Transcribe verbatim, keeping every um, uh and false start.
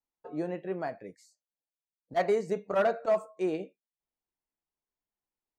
unitary matrix, that is the product of A